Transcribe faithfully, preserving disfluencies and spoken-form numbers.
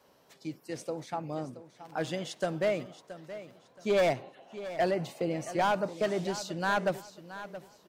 que vocês estão chamando. A gente também, que é, ela é diferenciada porque ela é destinada